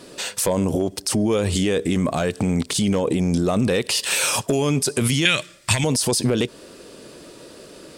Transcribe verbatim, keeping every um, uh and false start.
von Ruptur hier im alten Kino in Landeck. Und wir haben uns was überlegt.